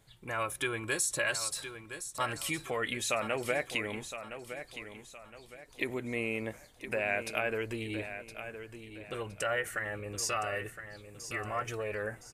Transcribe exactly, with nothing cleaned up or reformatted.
Now, if doing this test, doing this test on the Q port you saw no vacuum, you saw no vacuum, you saw no vacuum, it would mean that either the little diaphragm inside your modulator